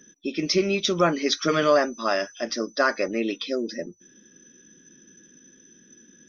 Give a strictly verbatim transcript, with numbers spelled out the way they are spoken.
He continued to run his criminal empire until Dagger nearly killed him.